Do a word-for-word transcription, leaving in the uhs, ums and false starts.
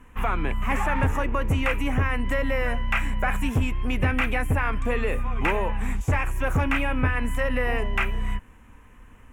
فهمه هشم بخوای با دیودی هندله وقتی هیت میدم میگن سمپله و شخص بخوای میان منزله